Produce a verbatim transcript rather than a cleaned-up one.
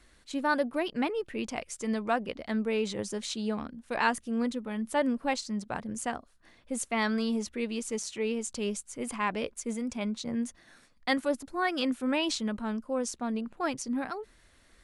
She found a great many pretexts in the rugged embrasures of Chillon for asking Winterbourne sudden questions about himself, his family, his previous history, his tastes, his habits, his intentions, and for supplying information upon corresponding points in her own.